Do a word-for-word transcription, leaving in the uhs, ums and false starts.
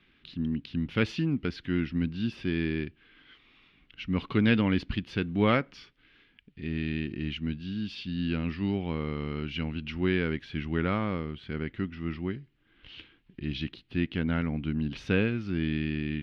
qui, qui me fascine parce que je me dis, c'est, je me reconnais dans l'esprit de cette boîte et, et je me dis, si un jour euh, j'ai envie de jouer avec ces jouets-là, euh, c'est avec eux que je veux jouer. Et j'ai quitté Canal en deux mille seize et